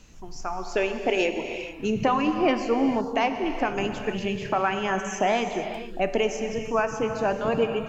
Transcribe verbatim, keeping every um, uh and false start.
função ao seu emprego. Então, em resumo, tecnicamente, para a gente falar em assédio, é preciso que o assediador ele